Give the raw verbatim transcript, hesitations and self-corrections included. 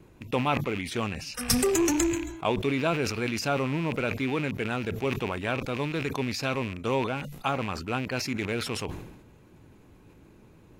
tomar previsiones. Autoridades realizaron un operativo en el penal de Puerto Vallarta donde decomisaron droga, armas blancas y diversos objetos.